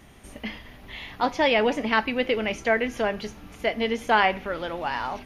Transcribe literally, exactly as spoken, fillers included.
I'll tell you, I wasn't happy with it when I started, so I'm just setting it aside for a little while.